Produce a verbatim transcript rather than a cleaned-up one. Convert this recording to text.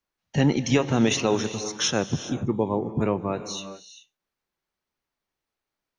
Ten idiota myślał, że to skrzep i próbował operować.